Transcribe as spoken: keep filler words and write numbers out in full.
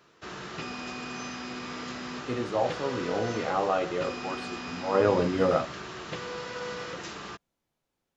It is also the only Allied Air Forces memorial in Europe.